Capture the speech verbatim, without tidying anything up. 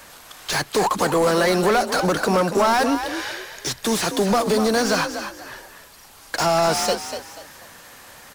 Jatuh kepada orang lain pula tak berkemampuan, itu satu bab yang jenazah. Uh,